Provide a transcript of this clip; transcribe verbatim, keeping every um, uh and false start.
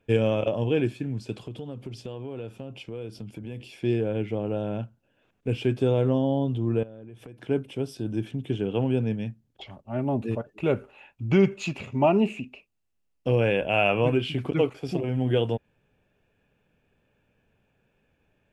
Et euh, en vrai, les films où ça te retourne un peu le cerveau à la fin, tu vois, ça me fait bien kiffer, euh, genre la, la Shutter Island ou la, les Fight Club, tu vois, c'est des films que j'ai vraiment bien aimés. Tiens, Island Et Fight Club. Deux titres magnifiques. ouais, ah, Deux bon, je suis titres de content que ça soit sur fou. la même longueur d'onde.